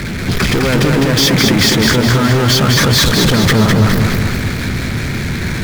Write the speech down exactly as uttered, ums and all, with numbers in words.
Dywedodd Iesu Grist yn crynhau o'r saith ysgol.